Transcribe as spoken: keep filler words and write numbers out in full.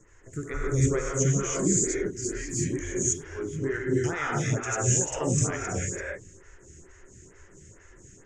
I am. I just tongue-tied today.